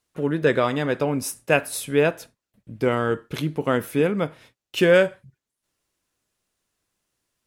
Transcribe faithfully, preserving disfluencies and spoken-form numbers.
pour lui de gagner, mettons, une statuette d'un prix pour un film que